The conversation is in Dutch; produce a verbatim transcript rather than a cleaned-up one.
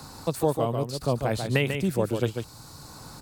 het voorkomen dat de stroomprijs negatief wordt. Dus dat